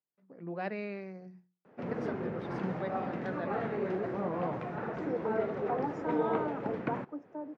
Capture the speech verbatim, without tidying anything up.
lugares interesantes. No sé si me puedes comentar de algo. Sí, en el Palacio, el casco histórico.